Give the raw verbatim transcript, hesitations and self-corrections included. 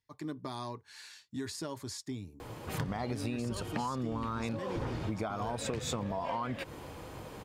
talking about your self-esteem. For magazines, online, we got also some uh, on